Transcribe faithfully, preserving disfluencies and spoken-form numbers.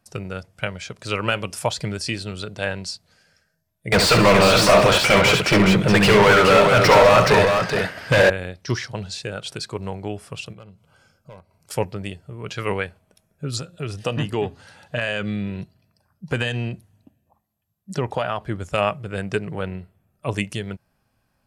than the Premiership, because I remember the first game of the season was at Dens against a non-established Premiership team, and they came away with a, a draw that day. That day. Uh, Joe Shaughnessy actually scored an own goal for St Mirren, or for Dundee, whichever way. It was it was a Dundee goal, um, but then they were quite happy with that, but then didn't win a league game.